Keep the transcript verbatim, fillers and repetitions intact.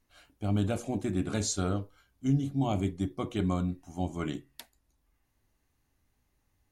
permet d'affronter des dresseurs uniquement avec des Pokémon pouvant voler.